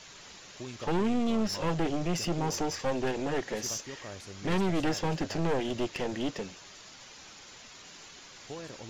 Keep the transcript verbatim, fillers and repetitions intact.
For millions of the invasive mussels from the Americas, many readers wanted to know if they can be eaten.